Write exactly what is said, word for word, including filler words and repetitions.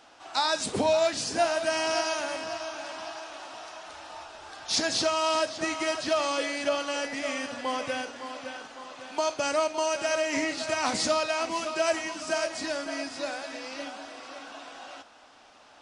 از پشت زدن چشات دیگه جایی را ندید مادر. ما برا مادر هجده سالمون داریم زجه میزنیم.